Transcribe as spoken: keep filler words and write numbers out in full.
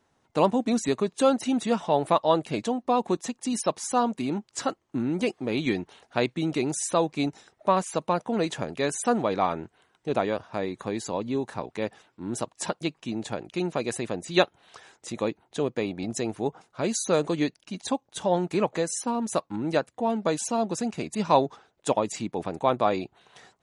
特朗普表示佢將簽署一項法案，其中包括斥資十三點七五億美元喺邊境修建八十八公里長嘅新圍欄，呢個大約係佢所要求嘅五十七億建牆經費嘅四分之一。此舉將會避免政府喺上個月結束創紀錄嘅三十五日關閉三個星期之後，再次部分關閉。